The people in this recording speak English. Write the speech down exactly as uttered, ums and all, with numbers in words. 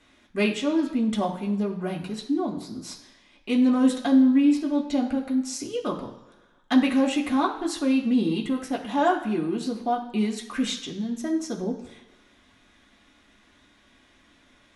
Rachel has been talking the rankest nonsense, in the most unreasonable temper conceivable, and because she can't persuade me to accept her views of what is Christian and sensible,